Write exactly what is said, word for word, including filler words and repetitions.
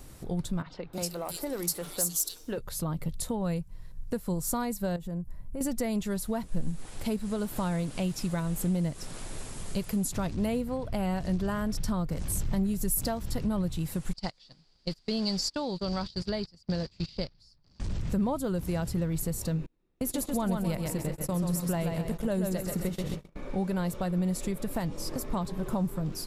automatic naval artillery system looks like a toy. The full-size version is a dangerous weapon capable of firing eighty rounds a minute. It can strike naval, air and land targets and uses stealth technology for protection. It's being installed on Russia's latest military ships. The model of the artillery system is just, just one, one of the exhibits on display at the closed exhibition, organised by the Ministry of Defence as part of a conference.